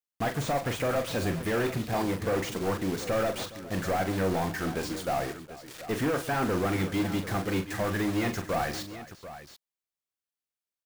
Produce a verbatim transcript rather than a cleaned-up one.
Microsoft for Startups has a very compelling approach to working with startups and driving their long-term business value. If you're a founder running a B two B company targeting the enterprise,